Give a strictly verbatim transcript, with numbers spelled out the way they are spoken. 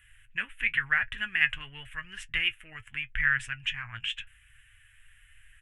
No figure wrapped in a mantle will from this day forth leave Paris unchallenged.